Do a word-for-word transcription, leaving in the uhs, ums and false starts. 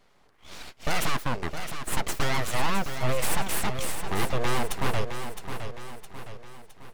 Mobile phone number six four zero, three six six, nine nine two zero.